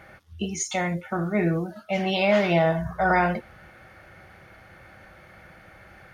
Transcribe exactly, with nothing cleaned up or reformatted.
eastern Peru in the area around